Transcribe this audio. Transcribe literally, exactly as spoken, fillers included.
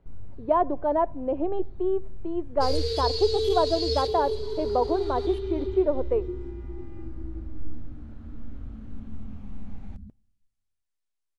या दुकानात नेहमी तीच तीच गाणी सारखी कशी वाजवली जातात हे बघून माझी चिडचिड होते.